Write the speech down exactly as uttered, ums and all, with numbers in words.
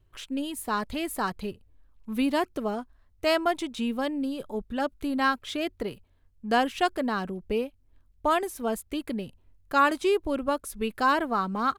મોક્ષની સાથે સાથે વીરત્વ તેમજ જીવનની ઉપલબ્ધિના ક્ષેત્રે દર્શકના રૂપે, પણ સ્વસ્તિકને કાળજીપૂર્વક સ્વીકારવામાં